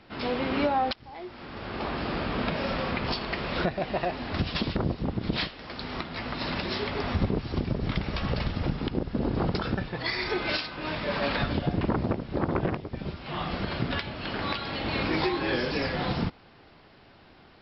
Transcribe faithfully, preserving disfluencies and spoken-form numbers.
Maybe we are outside?